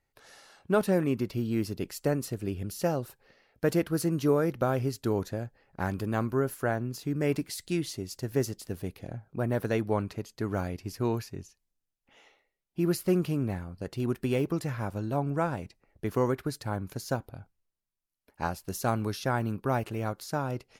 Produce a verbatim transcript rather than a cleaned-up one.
Not only did he use it extensively himself, but it was enjoyed by his daughter and a number of friends who made excuses to visit the vicar whenever they wanted to ride his horses. He was thinking now that he would be able to have a long ride before it was time for supper. As the sun was shining brightly outside,